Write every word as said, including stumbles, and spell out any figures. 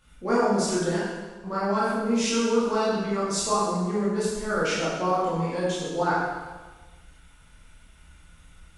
Well, Mister Dent, my wife and me sure were glad to be on the spot when you and Miss Parrish got docked on the edge of the black.